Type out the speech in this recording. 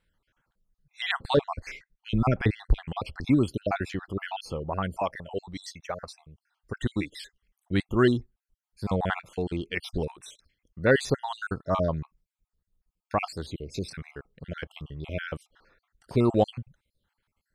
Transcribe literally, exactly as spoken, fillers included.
He didn't play much. In my opinion, he didn't play much, but he was the wide receiver three also, behind fucking O B C Johnson for two weeks. Week three, and the lineup fully explodes. Very similar um, process here, system here, in my opinion. You have clear one,